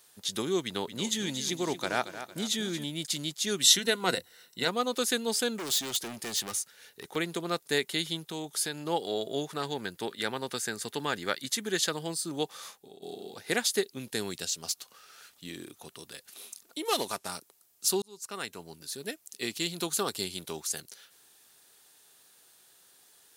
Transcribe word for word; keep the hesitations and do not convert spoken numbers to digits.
土曜日のにじゅうにじ頃からにじゅうににち日曜日終電まで山手線の線路を使用して運転します。これに伴って京浜東北線の大船方面と山手線外回りは一部列車の本数を減らして運転をいたしますということで、今の方想像つかないと思うんですよね。京浜東北線は京浜東北線、